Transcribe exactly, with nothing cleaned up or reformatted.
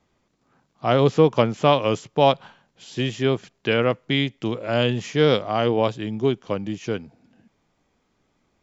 I also consult a sport physiotherapist to ensure I was in good condition